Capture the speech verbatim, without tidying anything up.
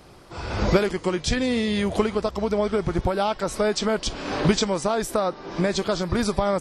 velikoj količini i ukoliko tako budemo odigrali protiv Poljaka sledeći meč, bit ćemo zaista, neću kažem blizu, pa